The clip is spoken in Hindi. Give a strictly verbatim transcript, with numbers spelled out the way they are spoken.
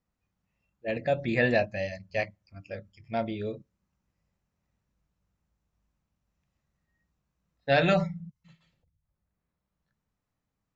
लड़का पिघल जाता है यार, क्या मतलब, कितना भी हो। चलो।